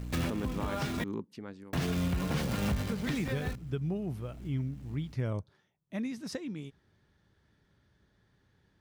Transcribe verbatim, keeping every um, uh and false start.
some advice to optimize your... Because really the, the move in retail, and it's the same